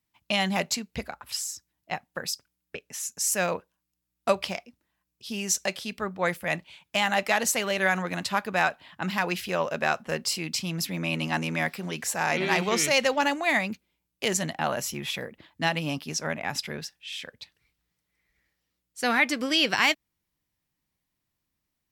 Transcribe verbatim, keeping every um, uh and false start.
and had two pickoffs at first base. So, okay. He's a keeper boyfriend. And I've got to say later on, we're going to talk about um, how we feel about the two teams remaining on the American League side. Mm-hmm. And I will say that what I'm wearing is an L S U shirt, not a Yankees or an Astros shirt. So hard to believe. I've